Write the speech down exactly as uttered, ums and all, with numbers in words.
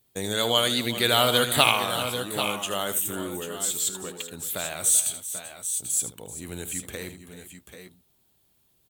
They don't want to even get out of their car. You want to drive through where it's just quick and fast and simple. Even if you pay